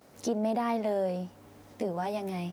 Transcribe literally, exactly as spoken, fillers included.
กินไม่ได้เลยหรือว่ายังไง